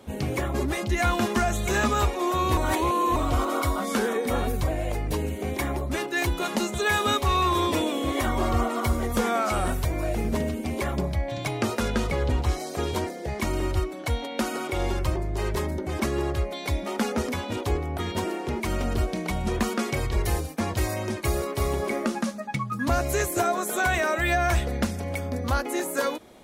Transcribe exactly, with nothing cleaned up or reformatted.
Matisa